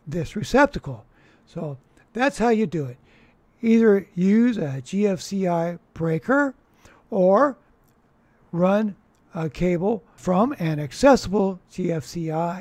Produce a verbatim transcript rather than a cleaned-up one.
this receptacle. So that's how you do it. Either use a G F C I breaker or run a cable from an accessible G F C I